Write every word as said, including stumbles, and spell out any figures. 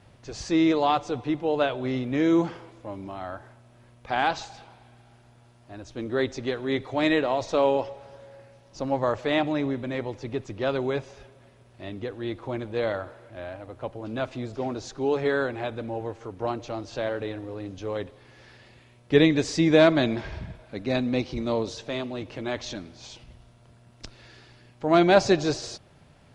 to see lots of people that we knew from our past, and it's been great to get reacquainted. Also, some of our family we've been able to get together with and get reacquainted there. I have a couple of nephews going to school here and had them over for brunch on Saturday and really enjoyed getting to see them and, again, making those family connections. For my message this